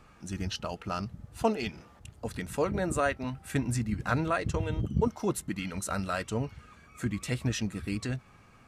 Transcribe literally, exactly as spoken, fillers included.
Sie den Stauplan von innen. Auf den folgenden Seiten finden Sie die Anleitungen und Kurzbedienungsanleitungen für die technischen Geräte,